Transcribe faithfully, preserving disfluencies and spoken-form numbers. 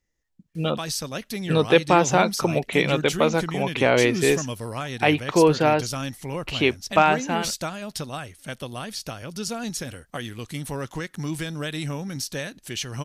No, no te pasa como que, no te pasa como que a veces hay cosas que pasan.